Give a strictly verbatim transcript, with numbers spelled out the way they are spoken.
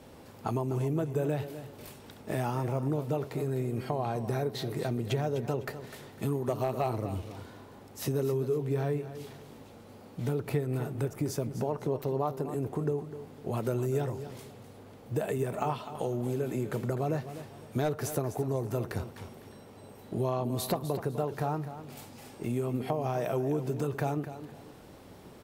ama muhiimadda leh ee aan rabno dalka inay muxuu ahaa direction ama jihada dalka inuu dhaqaaqo aan rabno sida la wada og yahay dalkeena dadkiisa boqolkiiba toddobaatan in ku dhow waa dhalinyaro da'yar ah oo wiilal iyo gabdhaba leh meel kastana ku nool dalka waa mustaqbalka dalkan iyo muxuu ahaa awoodda dalkan